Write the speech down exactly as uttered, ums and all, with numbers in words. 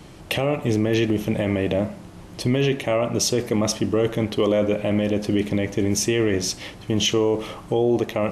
Current is measured with an ammeter. To measure current, the circuit must be broken to allow the ammeter to be connected in series to ensure all the current